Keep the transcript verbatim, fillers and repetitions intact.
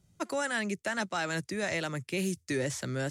Mä koen ainakin tänä päivänä työelämän kehittyessä myös